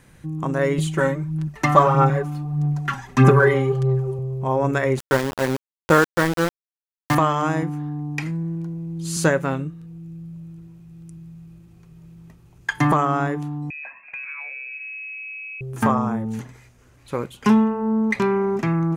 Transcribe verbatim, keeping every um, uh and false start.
on the A string, five, three, all on the A string, and third finger, five, seven, five, five. So it's